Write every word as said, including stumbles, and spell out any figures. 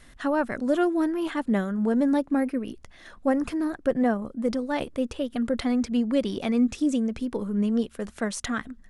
However, little one may have known women like Marguerite, one cannot but know the delight they take in pretending to be witty and in teasing the people whom they meet for the first time.